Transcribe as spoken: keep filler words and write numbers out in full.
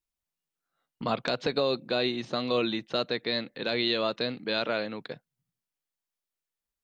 Markatzeko gai izango litzatekeen eragile baten beharra genuke.